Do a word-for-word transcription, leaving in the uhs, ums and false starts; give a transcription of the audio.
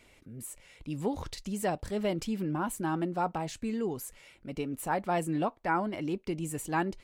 Die Wucht dieser präventiven Maßnahmen war beispiellos. Mit dem zeitweisen Lockdown erlebte dieses Land,